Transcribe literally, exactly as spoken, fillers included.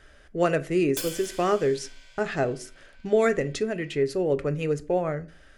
One of these was his father's, a house more than two hundred years old when he was born.